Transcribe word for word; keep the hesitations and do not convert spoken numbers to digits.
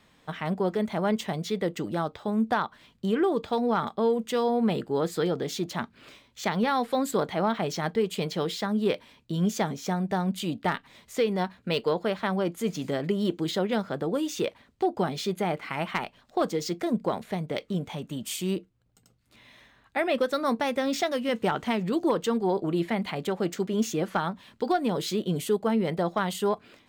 韩国跟台湾船只的主要通道，一路通往欧洲、美国所有的市场。想要封锁台湾海峡，对全球商业影响相当巨大，所以呢，美国会捍卫自己的利益，不受任何的威胁，不管是在台海，或者是更广泛的印太地区。而美国总统拜登上个月表态，如果中国武力犯台就会出兵协防。不过纽时引述官员的话说，